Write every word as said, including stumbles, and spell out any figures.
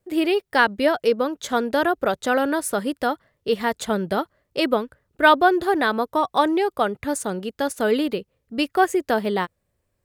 ଧୀରେ କାବ୍ୟ ଏବଂ ଛନ୍ଦର ପ୍ରଚଳନ ସହିତ ଏହା ଛନ୍ଦ ଏବଂ ପ୍ରବନ୍ଧ ନାମକ ଅନ୍ୟ କଣ୍ଠ ସଙ୍ଗୀତ ଶୈଳୀରେ ବିକଶିତ ହେଲା ।